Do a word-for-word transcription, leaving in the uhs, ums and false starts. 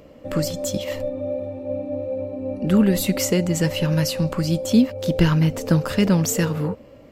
positif. D'où le succès des affirmations positives qui permettent d'ancrer dans le cerveau